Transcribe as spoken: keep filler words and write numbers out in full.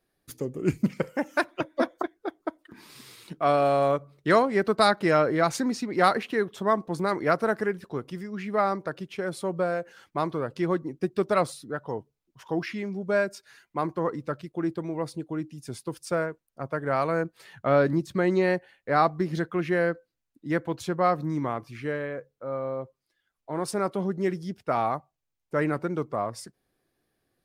Uh, jo, je to tak, já, já si myslím, já ještě, co mám poznám, já teda kreditku taky využívám, taky ČSOB, mám to taky hodně, teď to teda jako zkouším vůbec, mám to i taky kvůli tomu vlastně, kvůli té cestovce a tak dále, uh, nicméně já bych řekl, že je potřeba vnímat, že uh, ono se na to hodně lidí ptá, tady na ten dotaz,